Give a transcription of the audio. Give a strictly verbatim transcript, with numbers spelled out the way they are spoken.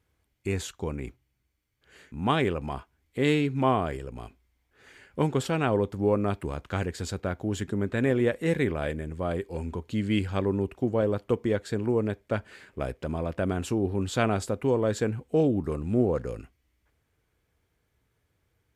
Eskoni. Maailma, ei maailma. Onko sana ollut vuonna tuhatkahdeksansataakuusikymmentäneljä erilainen vai onko kivi halunnut kuvailla Topiaksen luonnetta laittamalla tämän suuhun sanasta tuollaisen oudon muodon?